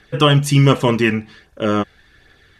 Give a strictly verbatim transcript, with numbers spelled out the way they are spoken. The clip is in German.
da im Zimmer von den äh,